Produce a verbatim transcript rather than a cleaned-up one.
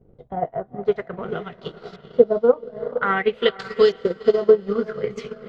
যেটাকে বললাম আর কি, সেভাবেও রিফ্লেক্ট হয়েছে, সেভাবে ইউজ হয়েছে।